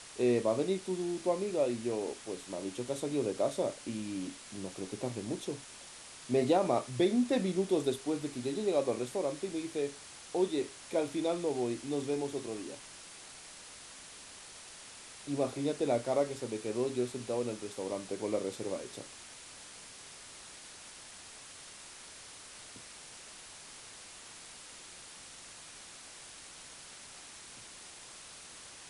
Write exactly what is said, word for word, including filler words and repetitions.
eh, ¿va a venir tu, tu amiga? Y yo, pues me ha dicho que ha salido de casa y no creo que tarde mucho. Me llama veinte minutos después de que yo haya llegado al restaurante y me dice, oye, que al final no voy, nos vemos otro día. Imagínate la cara que se me quedó yo sentado en el restaurante con la reserva hecha.